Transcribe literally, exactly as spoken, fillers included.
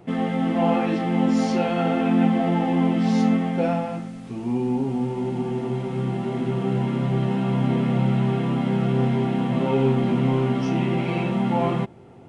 Nós não somos tatu.